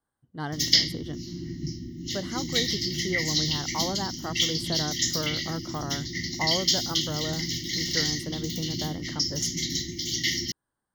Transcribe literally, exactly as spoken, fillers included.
not an insurance agent. But how great did you feel when we had all of that properly set up for our car, all of the umbrella insurance and everything that that encompassed?